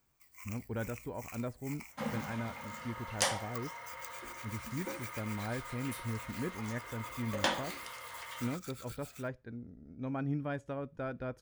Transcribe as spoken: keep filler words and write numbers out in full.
Ne? Oder dass du auch andersrum, wenn einer ein Spiel total verreist und du spielst es dann mal zähneknirschend mit und merkst, dann spielen wir Spaß. Ne? Dass auch das vielleicht nochmal ein Hinweis da, da, dazu